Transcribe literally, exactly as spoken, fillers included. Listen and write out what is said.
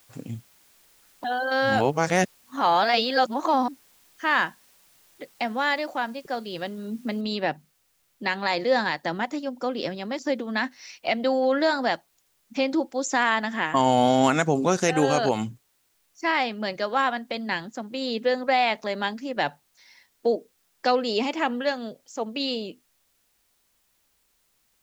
เโหออมาแค่หออะไรอย่างนี้เราก็ค่ะแอมว่าด้วยความที่เกาหลีมันมันมีแบบหนังหลายเรื่องอะแต่มัธยมเกาหลีแอมยังไม่เคยดูนะแอมดูเรื่องแบบเทนทูปูซานะคะอ๋ออันนั้นผมก็เคเออยดูครับผมใช่เหมือนกับว่ามันเป็นหนังซอมบี้เรื่องแรกเลยมั้งที่แบบปลุกเกาหลีให้ทำเรื่องซอมบี้